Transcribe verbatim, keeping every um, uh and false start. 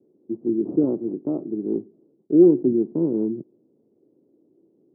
to the shelf at the top of the or for your phone